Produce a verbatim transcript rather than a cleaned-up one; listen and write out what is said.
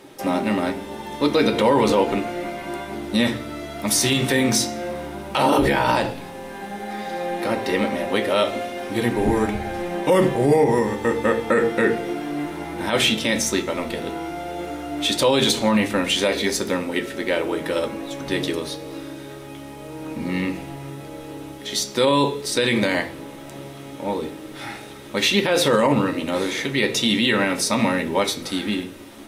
It's not, never mind. Looked like the door was open. Yeah, I'm seeing things. Oh god. God damn it, man, wake up. I'm getting bored. I'm bored. How she can't sleep, I don't get it. She's totally just horny for him. She's actually gonna sit there and wait for the guy to wake up. It's ridiculous. Mm. She's still sitting there. Holy. Like, she has her own room, you know. There should be a T V around somewhere. You watch some T V.